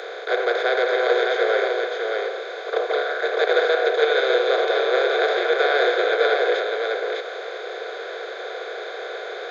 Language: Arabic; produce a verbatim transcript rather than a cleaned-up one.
اجمد حاجه في المزيد شويه شويه انت كده خدت كل اللقطه الاخيره ده عادي. خلي بالك